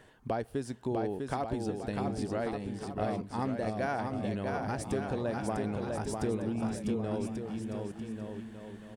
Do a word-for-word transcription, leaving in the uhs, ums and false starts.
buy physical, buy physical copies of things, copies right? Things, um, right? I'm that guy, I'm you know. Guy. I still collect vinyl. I still read, you know.